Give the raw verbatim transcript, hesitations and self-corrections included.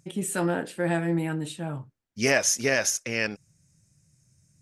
Thank you so much for having me on the show. Yes, yes. And